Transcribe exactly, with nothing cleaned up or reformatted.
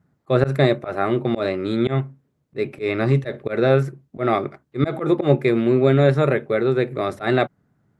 cosas que me pasaron como de niño, de que no sé si te acuerdas, bueno, yo me acuerdo como que muy bueno de esos recuerdos de que cuando estaba en la